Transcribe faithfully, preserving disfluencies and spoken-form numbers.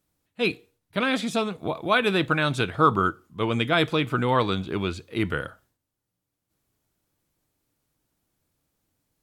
Hey, can I ask you something? Why do they pronounce it Herbert, but when the guy played for New Orleans, it was Hebert?